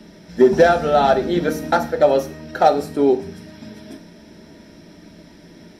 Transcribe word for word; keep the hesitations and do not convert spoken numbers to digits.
The devil or the evil aspect of us cause us to